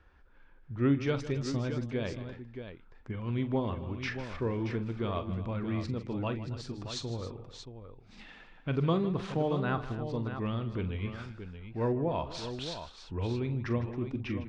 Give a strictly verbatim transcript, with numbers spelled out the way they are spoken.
drew just inside the gate, the only one which throve in the garden by reason of the lightness of the soil. And among the fallen apples on the ground beneath were wasps, rolling drunk with the juice.